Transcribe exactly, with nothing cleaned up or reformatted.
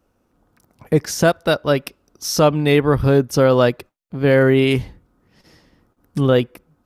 Except that like some neighborhoods are like very like